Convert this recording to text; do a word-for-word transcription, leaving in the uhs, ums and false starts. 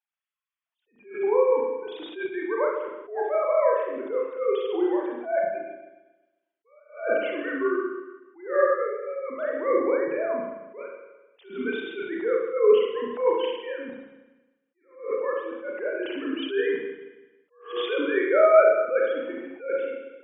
Oh, Mississippi, we're like four or five hours from the Gulf Coast, so we weren't impacted. I just remember, we are uh, the main roadway down but to the Mississippi Gulf Coast from folks in, you know, other parts of the country. I just remember seeing Yosemite, God, Lexington, Kentucky.